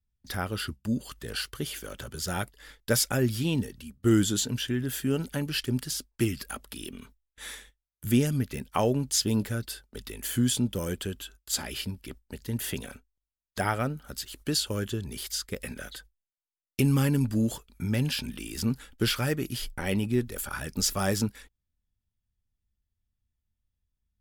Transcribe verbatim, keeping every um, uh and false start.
komentarische Buch der Sprichwörter besagt, dass all jene, die Böses im Schilde führen, ein bestimmtes Bild abgeben. Wer mit den Augen zwinkert, mit den Füßen deutet, Zeichen gibt mit den Fingern. Daran hat sich bis heute nichts geändert. In meinem Buch Menschenlesen beschreibe ich einige der Verhaltensweisen,